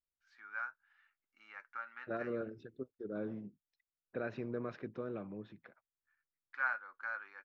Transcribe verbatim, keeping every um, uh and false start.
ciudad y actualmente Claro, hay la un, herencia cultural trasciende más que todo en la música. claro, claro, y